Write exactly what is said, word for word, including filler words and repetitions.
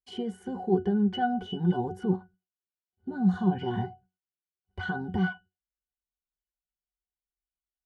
薛司户登张亭楼坐，孟浩然，唐代。